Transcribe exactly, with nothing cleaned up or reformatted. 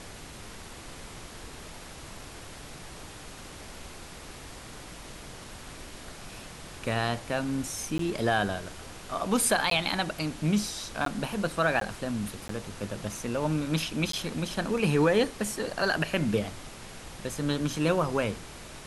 كتمثيل لا لا لا. بص يعني انا ب... مش بحب اتفرج على افلام ومسلسلات وكده، بس اللي هو مش مش مش هنقول هوايه، بس لا بحب يعني، بس م- مش اللي هو هوايه.